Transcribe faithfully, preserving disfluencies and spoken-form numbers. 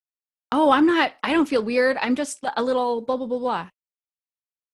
Oh, I'm not, I don't feel weird. I'm just a little blah, blah, blah, blah.